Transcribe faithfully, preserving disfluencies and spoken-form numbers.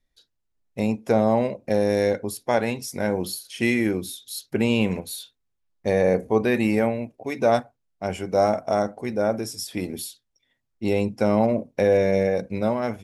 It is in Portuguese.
Então, é, os parentes, né, os tios, os primos, é, poderiam cuidar, ajudar a cuidar desses filhos. E então, é, não havia